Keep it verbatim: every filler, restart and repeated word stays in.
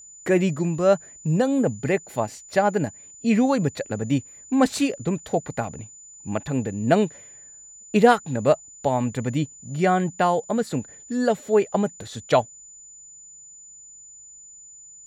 ꯀꯔꯤꯒꯨꯝꯕ ꯅꯪꯅ ꯕ꯭ꯔꯦꯛꯐꯥꯁꯠ ꯆꯥꯗꯅ ꯏꯔꯣꯏꯕ ꯆꯠꯂꯕꯗꯤ ꯃꯁꯤ ꯑꯗꯨꯝ ꯊꯣꯛꯄ ꯇꯥꯕꯅꯤ꯫ ꯃꯊꯪꯗ ꯅꯪ ꯏꯔꯥꯛꯅꯕ ꯄꯥꯝꯗ꯭ꯔꯕꯗꯤ ꯒ꯭ꯌꯥꯟ ꯇꯥꯎ ꯑꯃꯁꯨꯡ ꯂꯐꯣꯏ ꯑꯃꯠꯇꯁꯨ ꯆꯥꯎ꯫